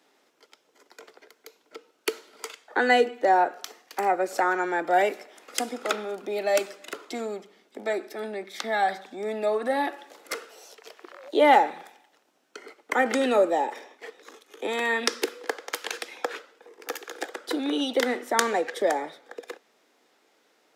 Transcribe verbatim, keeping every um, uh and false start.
I like that I have a sound on my bike. Some people would be like, dude, your bike sounds like trash. You know that? Yeah, I do know that. And to me, it doesn't sound like trash.